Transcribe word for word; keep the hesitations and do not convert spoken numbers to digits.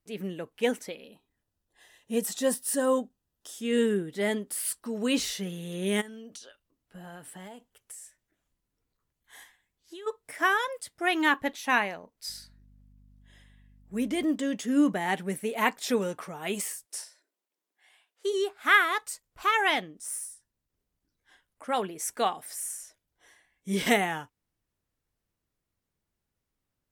even look guilty. It's just so cute and squishy and perfect. You can't bring up a child. We didn't do too bad with the actual Christ. He had parents. Crowley scoffs. Yeah.